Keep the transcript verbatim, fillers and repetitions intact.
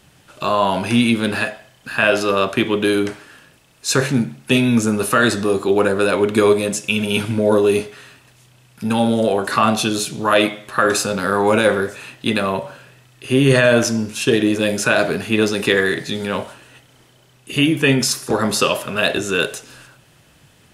Um, he even ha has uh, people do certain things in the first book or whatever that would go against any morally normal or conscious right person or whatever. You know, he has some shady things happen. He doesn't care. You know, he thinks for himself, and that is it.